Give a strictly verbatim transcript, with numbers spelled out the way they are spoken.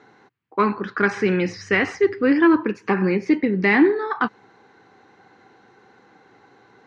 Конкурс краси «Міс Всесвіт» виграла представниця Південно